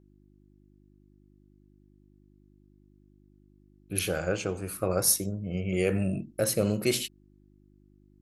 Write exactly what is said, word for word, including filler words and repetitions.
Já, já ouvi falar sim. E é, mu- assim, eu nunca estive.